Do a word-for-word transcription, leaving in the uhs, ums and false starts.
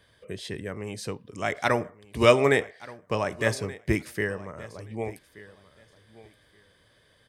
and shit. You know what I mean? So like I don't dwell on it, but like that's a big fear of mine. Like you won't